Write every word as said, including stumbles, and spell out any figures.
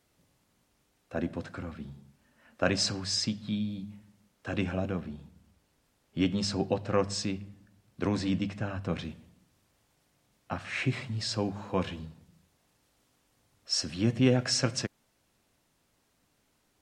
Tady podkroví, tady jsou sytí, tady hladoví. Jedni jsou otroci, druzí diktátoři. A všichni jsou choří. Svět je jak srdce.